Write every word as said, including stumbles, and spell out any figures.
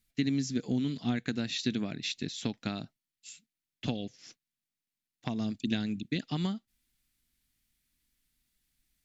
karakterimiz ve onun arkadaşları var işte Sokka, Toph falan filan gibi ama